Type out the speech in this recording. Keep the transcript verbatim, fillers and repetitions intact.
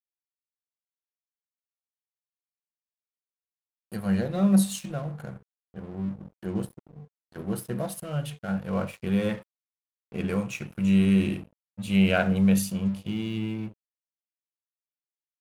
Evangelho não, não assisti não, cara. Eu, eu, gostei, eu gostei bastante, cara. Eu acho que ele é, ele é um tipo de, de anime assim que